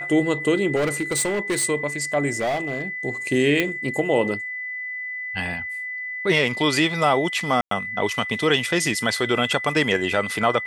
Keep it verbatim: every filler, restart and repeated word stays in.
turma toda embora, fica só uma pessoa para fiscalizar, né? Porque incomoda. É. É, inclusive, na última, na última pintura a gente fez isso, mas foi durante a pandemia, ali já no final da